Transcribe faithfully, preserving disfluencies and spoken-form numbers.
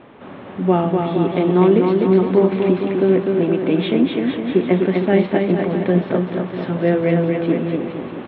While he acknowledged Singapore's physical limitations, he emphasized the importance of sovereignty.